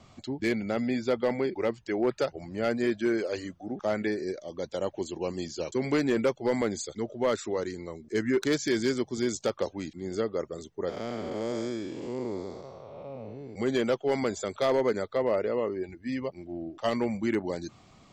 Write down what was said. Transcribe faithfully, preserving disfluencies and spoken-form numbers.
then n'amiza gamwe gravity water omumyanya ejo ahiguru kandi agatarakozerwa amiza so mbwe nyenda kubamanyisa no kubashwaringa ngo ebyo cases ezo kuzezi zitakahwi ninza garganza kura mwenye ndako wamanyisa nk'aba abanyakabari aba bintu biba ngo kandi ombwire bwanje